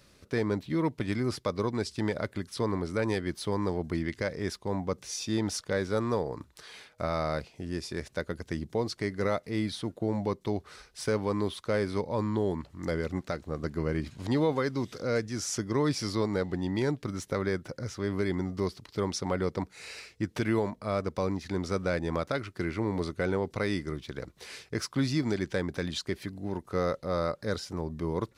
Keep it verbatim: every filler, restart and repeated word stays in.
Entertainment Europe поделилась подробностями о коллекционном издании авиационного боевика Ace Combat семь Skies Unknown. А, если, так как это японская игра, Ace Combat семь Skies Unknown, наверное, так надо говорить. В него войдут а, диск с игрой, сезонный абонемент, предоставляет своевременный доступ к трем самолетам и трем а, дополнительным заданиям, а также к режиму музыкального проигрывателя. Эксклюзивная летая металлическая фигурка а, Arsenal Bird